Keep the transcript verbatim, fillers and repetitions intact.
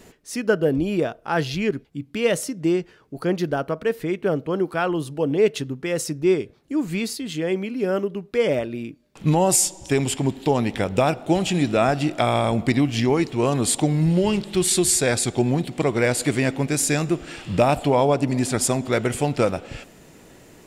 Cidadania, Agir e P S D, o candidato a prefeito é Antônio Carlos Bonetti, do P S D, e o vice Jean Emiliano, do P L. Nós temos como tônica dar continuidade a um período de oito anos com muito sucesso, com muito progresso que vem acontecendo da atual administração Kleber Fontana.